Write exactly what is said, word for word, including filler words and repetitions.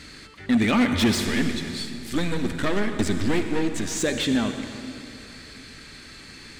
And they aren't just for images. Filling them with color is a great way to section out